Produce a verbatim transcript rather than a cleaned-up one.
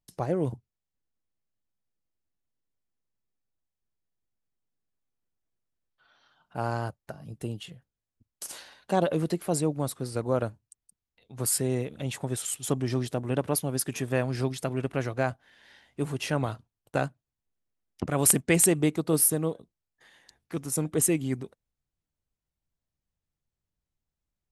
Spyro? Ah, tá, entendi. Cara, eu vou ter que fazer algumas coisas agora. Você, a gente conversou sobre o jogo de tabuleiro. A próxima vez que eu tiver um jogo de tabuleiro pra jogar, eu vou te chamar, tá? Pra você perceber que eu tô sendo, que eu tô sendo perseguido.